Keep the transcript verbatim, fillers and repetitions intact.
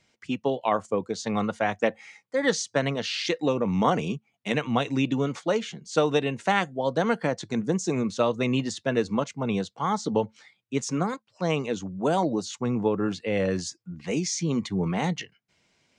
people are focusing on the fact that they're just spending a shitload of money and it might lead to inflation. So that, in fact, while Democrats are convincing themselves they need to spend as much money as possible, it's not playing as well with swing voters as they seem to imagine.